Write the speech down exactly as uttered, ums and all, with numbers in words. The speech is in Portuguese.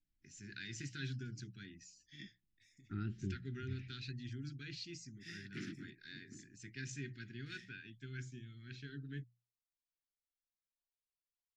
Esse, aí você está ajudando seu país. Ah, você está cobrando uma taxa de juros baixíssima para ajudar seu país. É, você quer ser patriota? Então, assim, eu achei o argumento